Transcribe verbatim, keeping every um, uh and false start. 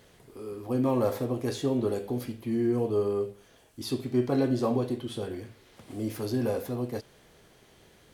Euh, vraiment la fabrication de la confiture, de... il ne s'occupait pas de la mise en boîte et tout ça lui, mais il faisait la fabrication.